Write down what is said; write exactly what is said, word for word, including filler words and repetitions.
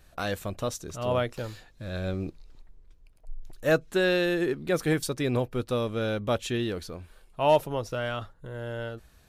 Nej, fantastiskt. Ja, verkligen. Eh, ett eh, ganska hyfsat inhopp utav eh, Batshuayi också. Ja, får man säga. Eh,